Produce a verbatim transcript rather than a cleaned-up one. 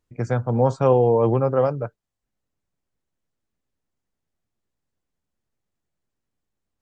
que sean famosas o alguna otra banda.